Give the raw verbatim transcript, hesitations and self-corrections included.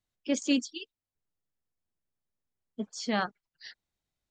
किस चीज की? अच्छा।